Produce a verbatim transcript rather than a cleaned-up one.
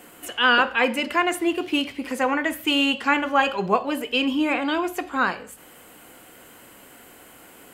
Up, I did kind of sneak a peek because I wanted to see kind of like what was in here, and I was surprised.